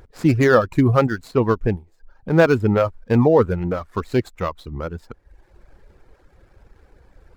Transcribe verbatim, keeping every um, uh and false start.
See, here are two hundred silver pennies, and that is enough, and more than enough, for six drops of medicine."